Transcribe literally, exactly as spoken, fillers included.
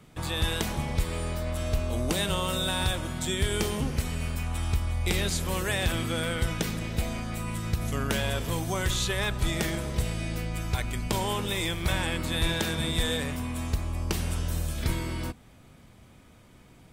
When all I would do is forever, forever worship you. I can only imagine, yeah.